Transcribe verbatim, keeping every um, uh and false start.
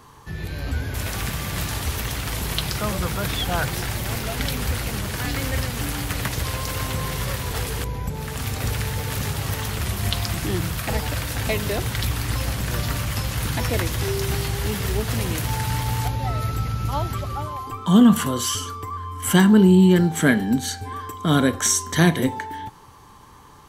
That was the best shot. Hmm, correct. Head. Correct. He's opening it. All of us, family and friends, are ecstatic